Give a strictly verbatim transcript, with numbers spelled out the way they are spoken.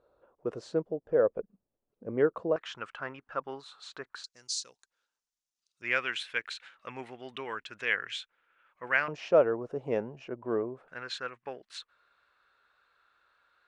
with a simple parapet, a mere collection of tiny pebbles, sticks, and silk. The others fix a movable door to theirs, a round shutter with a hinge, a groove, and a set of bolts.